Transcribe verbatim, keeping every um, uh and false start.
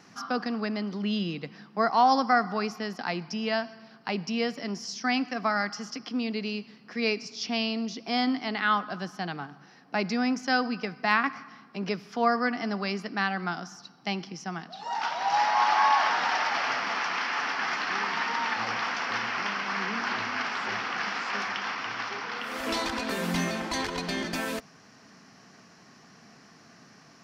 Spoken women lead, where all of our voices, idea, ideas, and strength of our artistic community creates change in and out of the cinema. By doing so, we give back and give forward in the ways that matter most. Thank you so much.